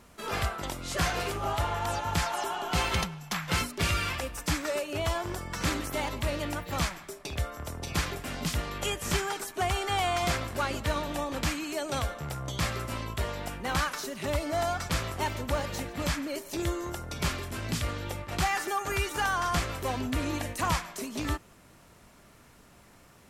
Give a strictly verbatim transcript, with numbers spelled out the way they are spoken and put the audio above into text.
It's two a.m. Who's that ringing my phone? It's you explaining why you don't want to be alone. Now I should hang up after what you put me through. There's no reason for me to talk to you.